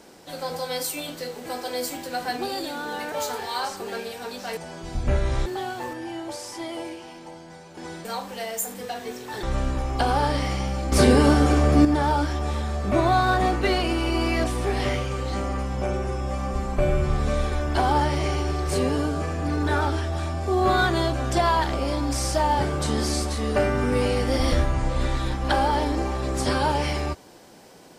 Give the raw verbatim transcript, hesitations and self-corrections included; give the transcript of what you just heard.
Quand on m'insulte ou quand on insulte ma famille ou mes proches à moi, comme ma meilleure amie par exemple, ça me fait pas plaisir.